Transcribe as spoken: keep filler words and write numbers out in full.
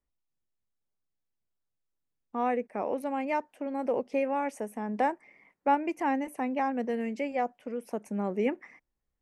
Harika. O zaman yat turuna da okay varsa senden, ben bir tane sen gelmeden önce yat turu satın alayım.